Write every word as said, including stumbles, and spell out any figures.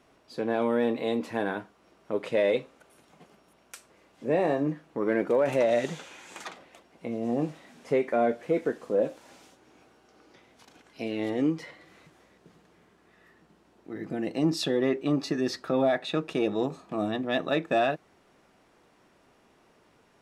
So now we're in antenna. Okay. Then we're going to go ahead and take our paper clip and we're going to insert it into this coaxial cable line right like that.